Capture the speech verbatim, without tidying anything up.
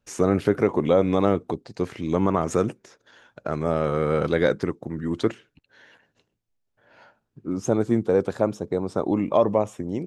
بس انا الفكره كلها ان انا كنت طفل لما انعزلت. انا لجأت للكمبيوتر سنتين تلاتة خمسة كده، مثلا أقول أربع سنين.